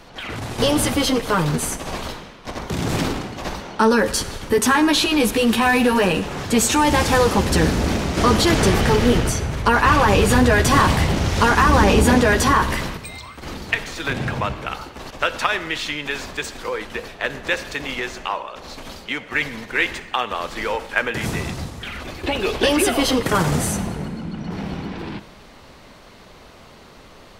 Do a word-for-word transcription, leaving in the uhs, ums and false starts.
Insufficient funds. Alert. The time machine is being carried away. Destroy that helicopter. Objective complete. Our ally is under attack. Our ally is under attack. Excellent, Commander. The time machine is destroyed and destiny is ours. You bring great honor to your family days. Insufficient funds.